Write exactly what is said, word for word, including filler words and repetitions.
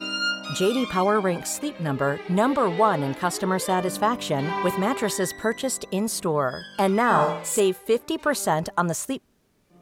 J D Power ranks Sleep Number number one in customer satisfaction with mattresses purchased in-store. And now, save fifty percent on the Sleep